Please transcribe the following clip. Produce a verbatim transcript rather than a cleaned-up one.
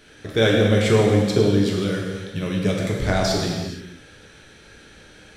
Like that, you gotta make sure all the utilities are there. You know, you got the capacity.